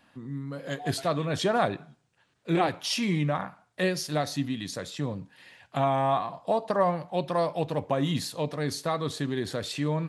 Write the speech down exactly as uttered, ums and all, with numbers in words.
Estado Nacional. La China es la civilización. Uh, otro, otro, otro país, otro estado de civilización